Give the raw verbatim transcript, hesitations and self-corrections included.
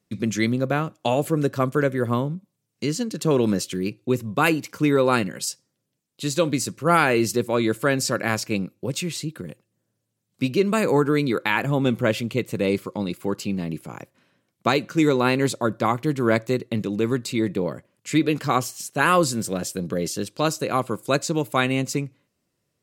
you've been dreaming about, all from the comfort of your home, isn't a total mystery with Byte clear aligners. Just don't be surprised if all your friends start asking, what's your secret? Begin by ordering your at-home impression kit today for only fourteen ninety-five dollars. Byte clear aligners are doctor-directed and delivered to your door. Treatment costs thousands less than braces, plus they offer flexible financing